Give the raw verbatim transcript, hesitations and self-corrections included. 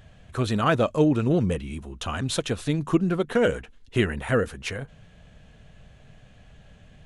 because in either olden or medieval times such a thing couldn't have occurred here in Herefordshire.